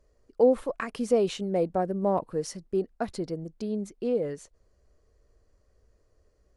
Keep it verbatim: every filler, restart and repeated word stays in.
The awful accusation made by the Marquis had been uttered in the Dean's ears.